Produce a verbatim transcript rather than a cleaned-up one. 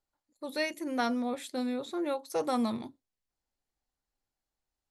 Kuzu etinden mi hoşlanıyorsun yoksa dana mı?